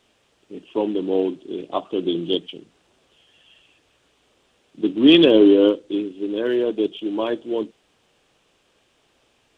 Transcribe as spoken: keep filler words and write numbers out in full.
from the mold uh, after the injection. The green area is an area that you might want